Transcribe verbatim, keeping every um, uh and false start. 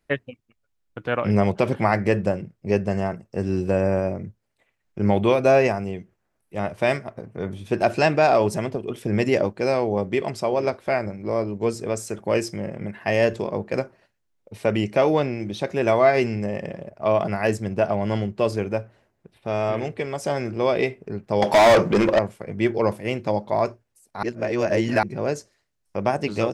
انت ايه رايك؟ انا متفق معاك جدا جدا يعني ال- الموضوع ده يعني يعني فاهم. في الافلام بقى او زي ما انت بتقول في الميديا او كده هو بيبقى مصور لك فعلا اللي هو الجزء بس الكويس من من حياته او كده. فبيكون بشكل لاواعي ان اه انا عايز من ده او انا منتظر ده. مم. فممكن مثلا اللي هو ايه التوقعات بنبقى رف- بيبقوا رافعين توقعات عالية بقى، ايوه، اي الجواز. فبعد الجواز بالظبط.